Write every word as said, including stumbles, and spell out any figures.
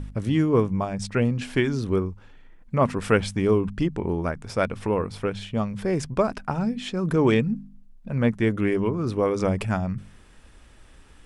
A view of my strange phiz will not refresh the old people like the sight of Flora's fresh young face, but I shall go in and make the agreeable as well as I can.